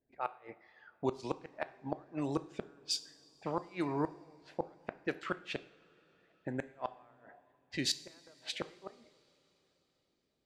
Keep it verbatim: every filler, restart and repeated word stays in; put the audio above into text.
I was looking at Martin Luther's three rules for effective preaching, and they are to stand up straightly,